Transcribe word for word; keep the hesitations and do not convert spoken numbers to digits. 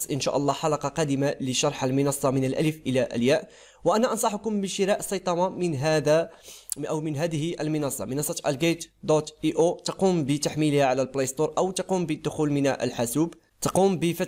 إن شاء الله حلقة قادمة لشرح المنصة من الألف إلى الياء. وأنا أنصحكم بشراء سايتاما من هذا أو من هذه المنصة، منصة الجيت دوت إي أو، تقوم بتحميلها على البلاي ستور أو تقوم بالدخول من الحاسوب، تقوم بفتح